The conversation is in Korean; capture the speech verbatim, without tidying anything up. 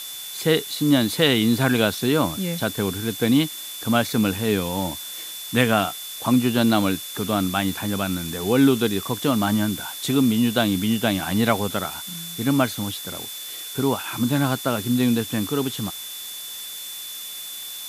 새 신년 새해 인사를 갔어요. 예. 자택으로. 그랬더니 그 말씀을 해요. 내가 광주 전남을 그동안 많이 다녀봤는데 원로들이 걱정을 많이 한다. 지금 민주당이 민주당이 아니라고 하더라. 음. 이런 말씀 하시더라고. 그리고 아무 데나 갔다가 김대중 대통령 끌어붙이면